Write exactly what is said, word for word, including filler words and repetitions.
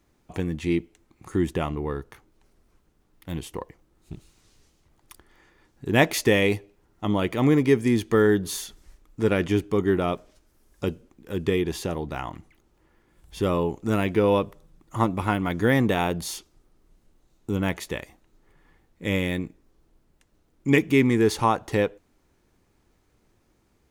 Up in the Jeep, cruise down to work. End of story. Hmm. The next day, I'm like, I'm going to give these birds that I just boogered up a, a day to settle down. So then I go up, hunt behind my granddad's the next day. And Nick gave me this hot tip.